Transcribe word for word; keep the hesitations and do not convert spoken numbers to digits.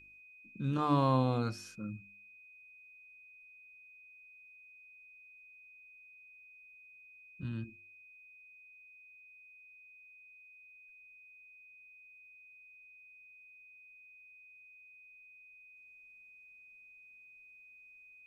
Nossa. Hum.